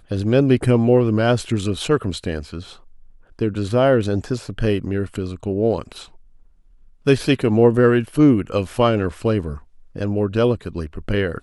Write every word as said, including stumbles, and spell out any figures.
As men become more the masters of circumstances, their desires anticipate mere physical wants. They seek a more varied food of finer flavor and more delicately prepared.